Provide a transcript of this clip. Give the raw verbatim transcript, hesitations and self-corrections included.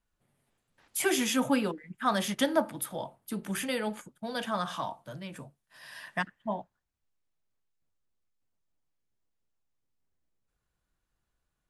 确实是会有人唱的是真的不错，就不是那种普通的唱的好的那种。然后